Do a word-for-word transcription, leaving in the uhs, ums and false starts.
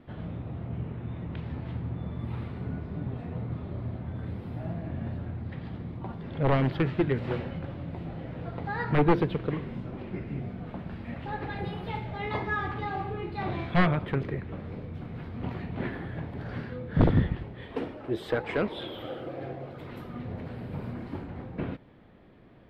आराम से ही लेट जाओ। मैं इधर से चक्कर लो। हाँ हाँ चलते हैं। These sections